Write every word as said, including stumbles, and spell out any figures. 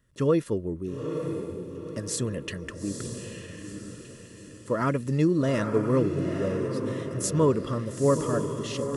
Joyful were we, and soon it turned to weeping. For out of the new land the whirlwind rose, and smote upon the forepart of the ship,